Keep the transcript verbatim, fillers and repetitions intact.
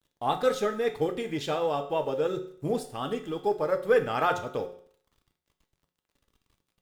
આકર્ષણને ખોટી દિશાઓ આપવા બદલ હું સ્થાનિક લોકો પરત્વે નારાજ હતો.